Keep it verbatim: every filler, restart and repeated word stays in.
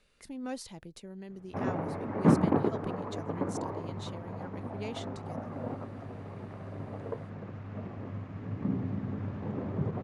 It makes me most happy to remember the hours we spent helping each other in study and sharing our recreation together.